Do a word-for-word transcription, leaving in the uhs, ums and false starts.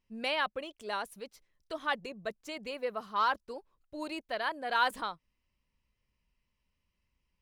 ਮੈਂ ਆਪਣੀ ਕਲਾਸ ਵਿੱਚ ਤੁਹਾਡੇ ਬੱਚੇ ਦੇ ਵਿਵਹਾਰ ਤੋਂ ਪੂਰੀ ਤਰ੍ਹਾਂ ਨਾਰਾਜ਼ ਹਾਂ!